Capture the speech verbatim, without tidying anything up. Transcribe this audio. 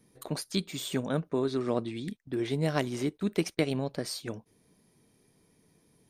La Constitution impose aujourd'hui de généraliser toute expérimentation.